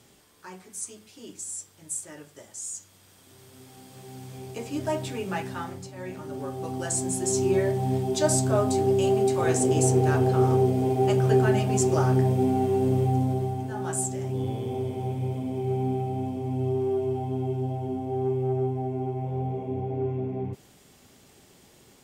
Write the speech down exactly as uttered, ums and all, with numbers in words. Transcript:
I could see peace instead of this. If you'd like to read my commentary on the workbook lessons this year, just go to amy torres a s i m dot com and click on Amy's blog. Namaste.